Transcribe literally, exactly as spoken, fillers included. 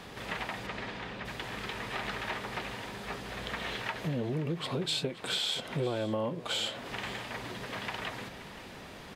And what looks like six layer marks.